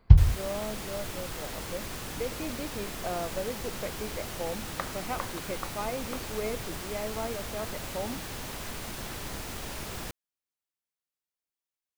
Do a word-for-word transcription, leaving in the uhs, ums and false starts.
Draw, draw, draw, draw. Okay. Basically, this is a very good practice at home. Perhaps you can try this way to D I Y yourself at home.